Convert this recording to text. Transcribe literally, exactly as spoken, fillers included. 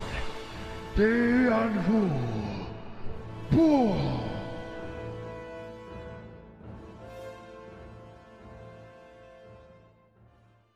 Tianfu Pool.